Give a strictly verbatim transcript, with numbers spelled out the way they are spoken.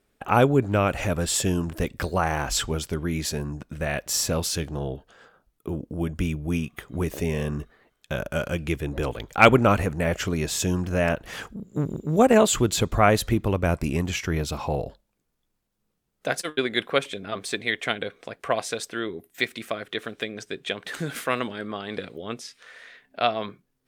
I would not have assumed that glass was the reason that cell signal would be weak within a, a given building. I would not have naturally assumed that. What else would surprise people about the industry as a whole? That's a really good question. I'm sitting here trying to like process through fifty-five different things that jumped to the front of my mind at once. Um,